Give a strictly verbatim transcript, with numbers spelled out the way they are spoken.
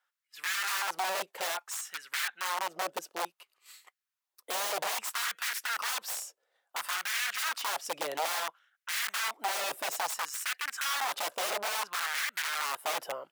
His real name was Malik Cox. His rap name was Memphis Bleek. And Bleek started posting clips of how they were drill champs again. Now, I don't know if this is his second time, which I thought it was, but I had been on the third time.